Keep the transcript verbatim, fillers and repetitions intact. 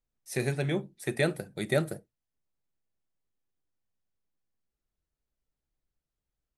sessenta mil? Setenta? Oitenta?